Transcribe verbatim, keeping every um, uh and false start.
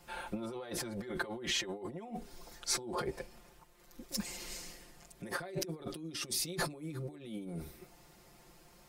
Називається збірка «Вище вогню». Слухайте. Нехай ти вартуєш усіх моїх болінь,